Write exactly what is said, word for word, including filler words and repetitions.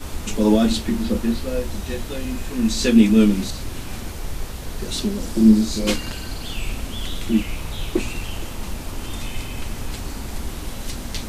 By the way, just pick this up yesterday. It's a Jetbeam, two hundred seventy lumens. Guess what that thing is? Uh,